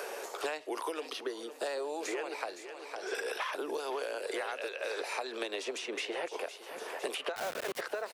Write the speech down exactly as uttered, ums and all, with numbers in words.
والكل مش باين. ايه وشو الحل؟ الحل وهو اعاده الحل ما نجمش يمشي هكا. انت انت اقترحت